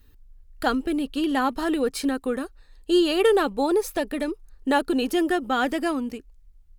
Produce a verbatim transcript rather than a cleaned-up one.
కంపెనీకి లాభాలు వచ్చినా కూడా ఈ ఏడు నా బోనస్ తగ్గడం నాకు నిజంగా బాధగా ఉంది.